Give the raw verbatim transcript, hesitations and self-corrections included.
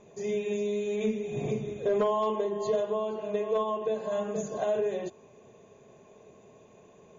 امام جواد نگاه به همسرش